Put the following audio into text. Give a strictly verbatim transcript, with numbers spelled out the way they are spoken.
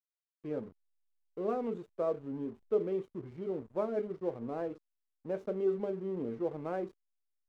Entendo. Lá nos Estados Unidos também surgiram vários jornais nessa mesma linha, jornais